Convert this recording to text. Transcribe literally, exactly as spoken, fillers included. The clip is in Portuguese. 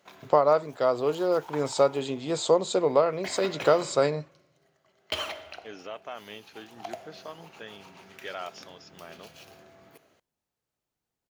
Eu parava em casa. Hoje a criançada de hoje em dia só no celular, nem sair de casa sai, né? Exatamente. Hoje em dia o pessoal não tem interação assim mais, não.